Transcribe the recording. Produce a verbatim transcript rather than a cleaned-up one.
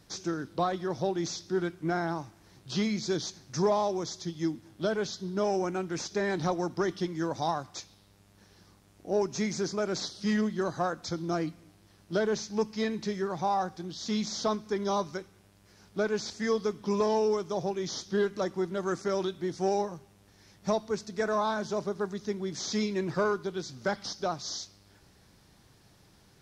by your Holy Spirit now. Jesus, draw us to you. Let us know and understand how we're breaking your heart. Oh, Jesus, let us feel your heart tonight. Let us look into your heart and see something of it. Let us feel the glow of the Holy Spirit like we've never felt it before. Help us to get our eyes off of everything we've seen and heard that has vexed us.